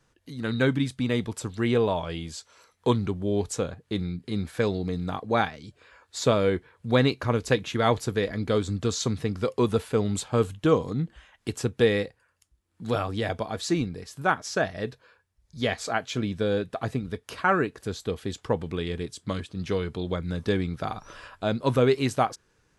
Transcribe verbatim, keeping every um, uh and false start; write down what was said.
you know, nobody's been able to realise underwater in, in film in that way. So when it kind of takes you out of it and goes and does something that other films have done, it's a bit, well, yeah, but I've seen this. That said, yes, actually, the I think the character stuff is probably at its most enjoyable when they're doing that. Um, although it is that